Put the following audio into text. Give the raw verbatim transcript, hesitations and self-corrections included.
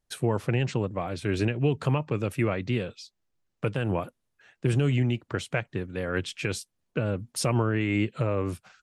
for financial advisors, and it will come up with a few ideas. But then what? There's no unique perspective there. It's just a summary of